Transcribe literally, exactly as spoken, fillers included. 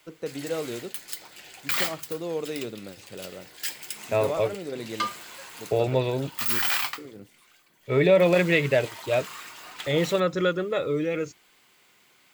da bir lira alıyorduk. Bütün haftalığı orada yiyordum mesela ben. Ya, var bak, mıydı öyle gelin? Olmaz oğlum. Öğle araları bile giderdik ya. En son hatırladığımda öğle arası